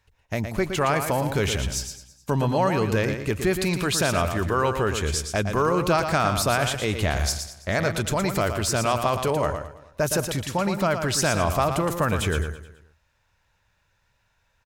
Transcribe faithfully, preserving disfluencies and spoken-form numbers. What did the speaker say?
and quick-dry foam cushions. For Memorial Day, get fifteen percent off your Burrow purchase at burrow.com slash ACAST and up to twenty-five percent off outdoor. That's up to twenty-five percent off outdoor furniture.